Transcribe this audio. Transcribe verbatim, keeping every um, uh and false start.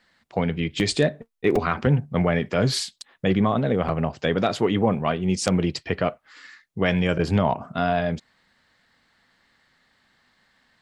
point of view just yet. It will happen. And when it does, maybe Martinelli will have an off day, but that's what you want, right? You need somebody to pick up when the other's not. Um,